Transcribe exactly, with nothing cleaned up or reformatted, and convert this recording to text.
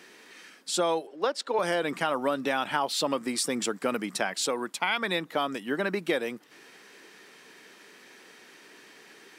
So let's go ahead and kind of run down how some of these things are going to be taxed. So retirement income that you're going to be getting